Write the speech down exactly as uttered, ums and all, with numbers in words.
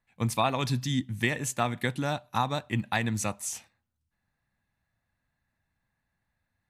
Und zwar lautet die: Wer ist David Göttler? Aber in einem Satz.